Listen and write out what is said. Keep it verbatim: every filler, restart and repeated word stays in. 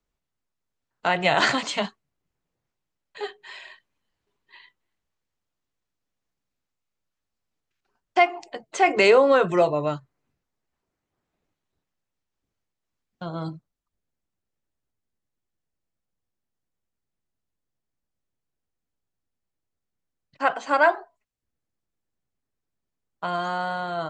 아니야, 아니야. 책, 책 내용을 물어봐봐. 어, 어. 사, 사랑? 아,